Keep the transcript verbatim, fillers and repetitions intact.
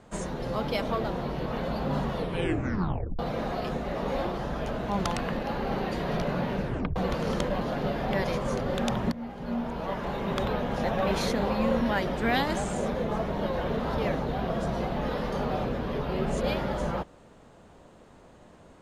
Okay, hold on. Hold on. Here it is. Let me show you my dress. Here. See?